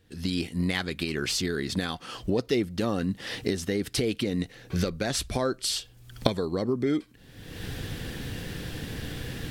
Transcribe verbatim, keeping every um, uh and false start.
the Navigator series. Now, what they've done is they've taken the best parts of a rubber boot